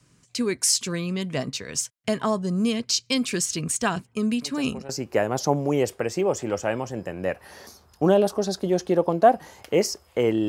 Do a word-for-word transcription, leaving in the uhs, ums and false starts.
to extreme adventures and all the niche, interesting stuff in between. Muchas cosas y que además son muy expresivos y lo sabemos entender. Una de las cosas que yo os quiero contar es el